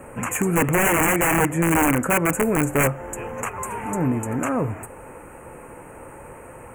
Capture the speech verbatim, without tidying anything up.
choose a player and they got me choosing the cover two and stuff. I don't even know.